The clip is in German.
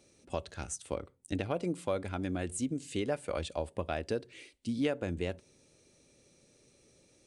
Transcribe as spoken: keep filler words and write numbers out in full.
Podcast-Folge. In der heutigen Folge haben wir mal sieben Fehler für euch aufbereitet, die ihr beim Wert